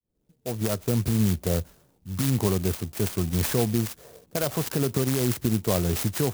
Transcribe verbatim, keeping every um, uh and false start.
O viață împlinită, dincolo de succesul din showbiz, care a fost călătoria ei spirituală și ce o